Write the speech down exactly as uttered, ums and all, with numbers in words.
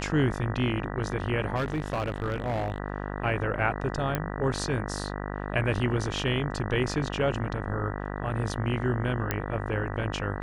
truth, indeed, was that he had hardly thought of her at all, either at the time or since, and that he was ashamed to base his judgment of her on his meager memory of their adventure.